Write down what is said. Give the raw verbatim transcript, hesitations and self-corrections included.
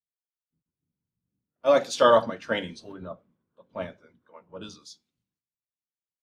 I like to start off my trainings holding up a plant and going, what is this?